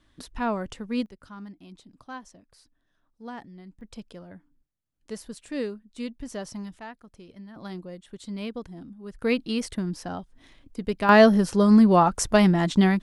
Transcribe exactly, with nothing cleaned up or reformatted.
power to read the common ancient classics, Latin in particular. This was true, Jude possessing a faculty in that language which enabled him, with great ease to himself, to beguile his lonely walks by imaginary